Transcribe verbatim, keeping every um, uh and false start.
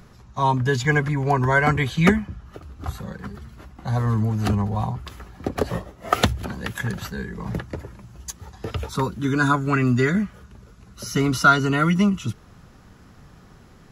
Um, there's gonna be one right under here. Sorry, I haven't removed this in a while. So, and it clips, there you go. So you're gonna have one in there, same size and everything, just